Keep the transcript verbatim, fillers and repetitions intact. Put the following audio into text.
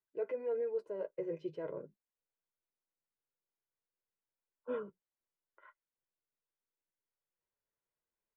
Lo que más me gusta es el chicharrón.